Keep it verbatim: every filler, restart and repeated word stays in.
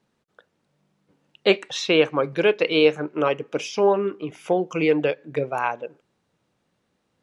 Ik seach mei grutte eagen nei de persoanen yn fonkeljende gewaden.